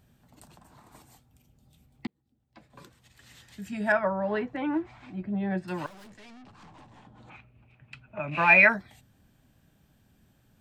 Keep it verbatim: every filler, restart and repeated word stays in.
If you have a rolly thing, you can use the rolly thing, uh, briar.